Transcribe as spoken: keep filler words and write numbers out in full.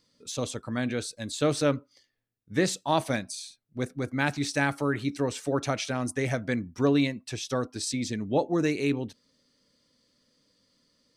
Sosa Kremenjas and Sosa. This offense with, with Matthew Stafford, he throws four touchdowns. They have been brilliant to start the season. What were they able to